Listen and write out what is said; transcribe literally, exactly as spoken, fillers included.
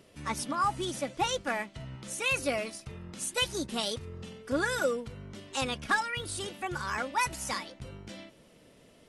a small piece of paper, scissors, sticky tape, glue, and a coloring sheet from our website.